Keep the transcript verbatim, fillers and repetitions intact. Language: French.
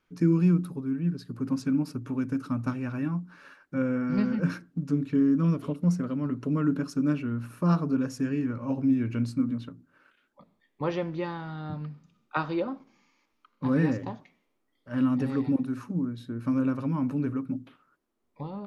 théories autour de lui, parce que potentiellement, ça pourrait être un Targaryen. Euh, donc, euh, non, franchement, c'est vraiment le, pour moi le personnage euh, phare de la série, euh, hormis euh, Jon Snow, bien sûr. Moi, j'aime bien Arya, Arya Ouais, Stark. elle a un Euh, développement de fou. euh, ce- Enfin, elle a vraiment un bon développement. ouais,